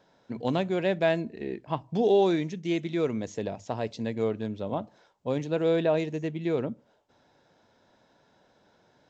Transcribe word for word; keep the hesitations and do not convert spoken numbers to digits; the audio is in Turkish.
Ona göre ben e, ha bu o oyuncu diyebiliyorum mesela saha içinde gördüğüm zaman. Oyuncuları öyle ayırt edebiliyorum.